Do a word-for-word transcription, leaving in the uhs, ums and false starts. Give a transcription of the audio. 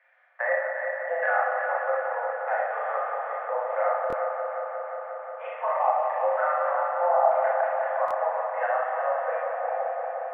Informací o názoru